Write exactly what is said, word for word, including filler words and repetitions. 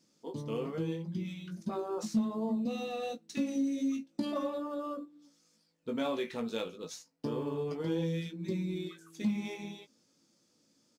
Do, ré, mi, fa, sol, la, ti, fa. The melody comes out of this. Do, re, mi, fi.